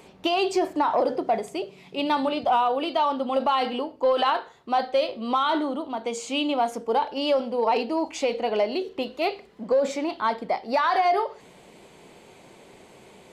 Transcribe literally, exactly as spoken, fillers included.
ಕೆಜಿಎಫ್ನ ಹೊರತುಪಡಿಸಿ ಇನ್ನು ಉಳಿದ ಉಳಿದ ಒಂದು ಮುಳಬಾಗಿಲು, ಕೋಲಾರ ಮತ್ತು ಮಾಲೂರು ಮತ್ತು ಶ್ರೀನಿವಾಸಪುರ ಈ ಒಂದು ಐದು ಕ್ಷೇತ್ರಗಳಲ್ಲಿ ಟಿಕೆಟ್ ಘೋಷಣೆ ಆಗಿದೆ. ಯಾರ್ಯಾರು